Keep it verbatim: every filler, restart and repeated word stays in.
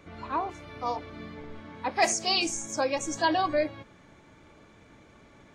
Powerful. Oh. I pressed space, so I guess it's not over.